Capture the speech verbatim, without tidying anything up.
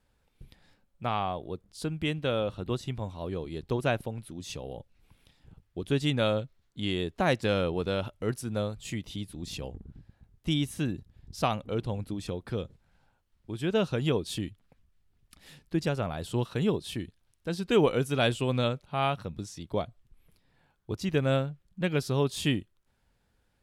那我身边的很多亲朋好友也都在疯足球哦。我最近呢也带着我的儿子呢去踢足球，第一次上儿童足球课，我觉得很有趣。对家长来说很有趣，但是对我儿子来说呢，他很不习惯。我记得呢，那个时候去，